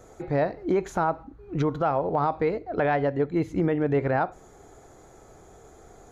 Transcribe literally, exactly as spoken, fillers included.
है एक साथ जुटता हो वहाँ पे लगाया जाता है, जो कि इस इमेज में देख रहे हैं आप।